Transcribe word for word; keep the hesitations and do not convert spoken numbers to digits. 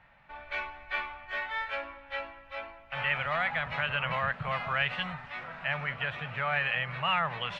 I'm David Orrick. I'm president of Orrick Corporation, and we've just enjoyed a marvelous